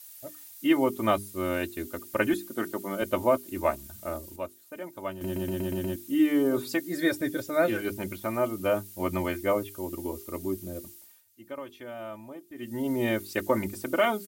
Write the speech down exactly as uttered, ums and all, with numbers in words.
Так. И вот у нас э, эти, как продюсеры, которых я упомянул, это Влад и Ваня. Э, Влад Слесаренко, Ваня... И все известные персонажи. Известные персонажи, да. У одного есть галочка, у другого скоро будет, наверное. И, короче, мы перед ними все комики собираются,